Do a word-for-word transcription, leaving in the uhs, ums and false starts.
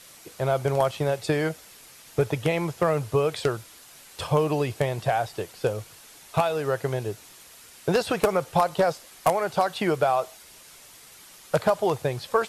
and I've been watching that too. But the Game of Thrones books are totally fantastic, so highly recommended. And this week on the podcast, I want to talk to you about a couple of things. First